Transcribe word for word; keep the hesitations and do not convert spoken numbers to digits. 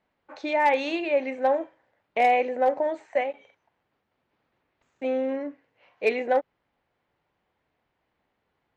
que aí eles não, é, eles não conseguem. Sim, eles não